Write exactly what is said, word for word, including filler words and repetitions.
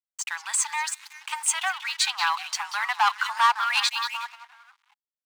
Listeners, consider reaching out to learn about collaboration.